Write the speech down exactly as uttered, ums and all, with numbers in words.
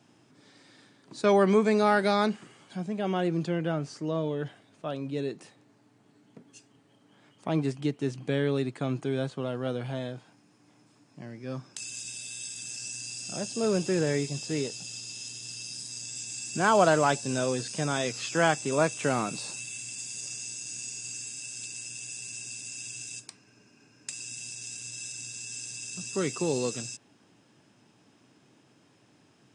So we're moving argon. I think I might even turn it down slower if I can get it. If I can just get this barely to come through, that's what I'd rather have. There we go. Oh, it's moving through there, you can see it. Now what I'd like to know is, can I extract electrons? That's pretty cool looking.